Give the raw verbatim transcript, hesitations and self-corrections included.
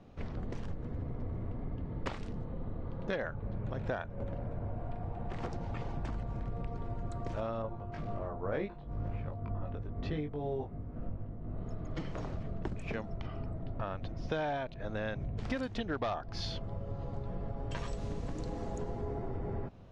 There, like that. Um, alright. Jump onto the table. Jump onto that, and then get a tinderbox.